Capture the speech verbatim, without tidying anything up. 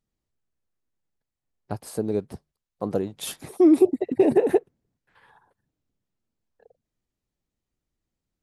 تحت السن جدا. اندر ايج.